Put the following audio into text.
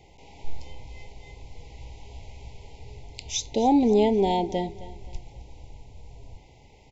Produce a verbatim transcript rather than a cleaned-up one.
Что мне надо?